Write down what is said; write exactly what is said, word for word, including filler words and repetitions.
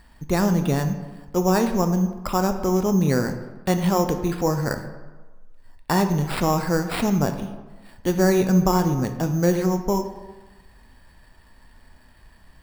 Down again, the wise woman caught up the little mirror and held it before her. Agnes saw her somebody, the very embodiment of miserable